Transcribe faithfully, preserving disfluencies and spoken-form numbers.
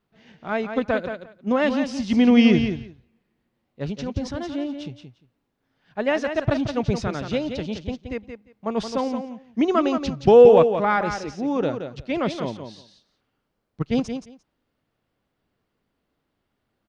Ai, coitado, não é a gente se diminuir, é a gente não pensar na gente. Aliás, até para a gente não pensar na gente, a gente tem que ter uma noção minimamente boa, clara e segura de quem nós somos. Porque a gente